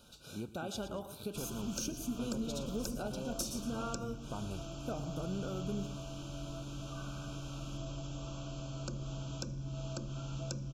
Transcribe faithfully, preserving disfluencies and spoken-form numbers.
Da ich halt auch jetzt im Schützenwesen nicht die großen Alternativen habe, ja, dann äh, bin ich